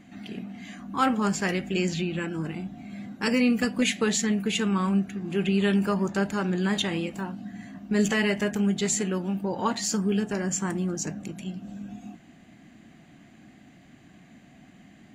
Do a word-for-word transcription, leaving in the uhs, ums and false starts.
और बहुत सारे प्लेस रीरन हो रहे हैं। अगर इनका कुछ परसेंट कुछ अमाउंट जो रीरन का होता था मिलना चाहिए था मिलता रहता तो मुझ जैसे लोगों को और सहूलत और आसानी हो सकती थी।